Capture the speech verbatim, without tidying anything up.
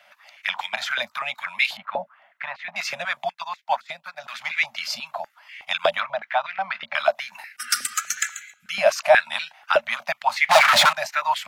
El comercio electrónico en México creció en diecinueve punto dos por ciento en el dos mil veinticinco, el mayor mercado en América Latina. Díaz-Canel advierte posible agresión de Estados